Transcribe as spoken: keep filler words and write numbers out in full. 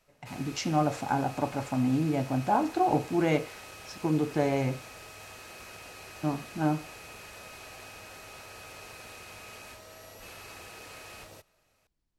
vicino alla, alla propria famiglia e quant'altro, oppure secondo te no, no?